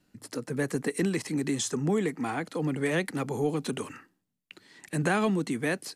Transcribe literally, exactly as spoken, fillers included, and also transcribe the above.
dat de wet het de inlichtingendiensten moeilijk maakt om hun werk naar behoren te doen. En daarom moet die wet